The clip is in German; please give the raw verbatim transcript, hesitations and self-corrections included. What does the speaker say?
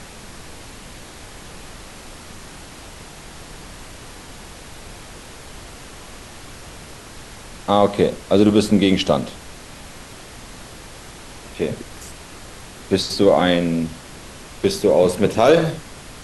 Ah, okay. Also du bist ein Gegenstand. Okay. Bist du ein... Bist du aus Metall?